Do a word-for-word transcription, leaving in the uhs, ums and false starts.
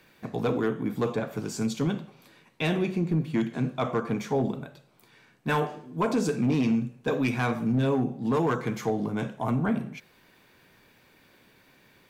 that we're, we've looked at for this instrument, and we can compute an upper control limit. Now, what does it mean that we have no lower control limit on range?